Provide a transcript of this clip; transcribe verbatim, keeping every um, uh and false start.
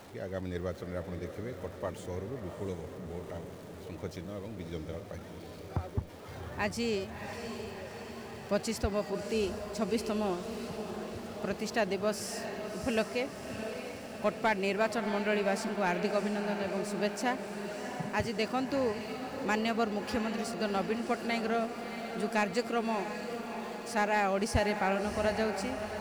आगामी निर्वाचन में आप देखिए कटपाट सहर विपुल भोट शंख चिन्ह और विजय जनता दल पाई। आज पच्चीसतम पूर्ति छब्बीसतम प्रतिष्ठा दिवस उपलक्षे कटपाट निर्वाचन मंडलीवासी को हार्दिक अभिनंदन और शुभेच्छा। आज देखंतु माननीय मुख्यमंत्री श्री नवीन पट्टनायक जो कार्यक्रम सारा ओडिशा रे पालन करा जाउची